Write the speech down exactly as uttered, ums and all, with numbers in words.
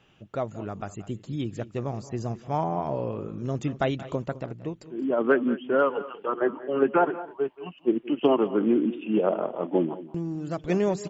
Au Kavoula, bah, c'était qui exactement? Ses enfants euh, n'ont-ils pas eu de contact avec d'autres? Il y avait une sœur, on les a retrouvés tous et tous sont revenus ici à, à Goma. Nous apprenons aussi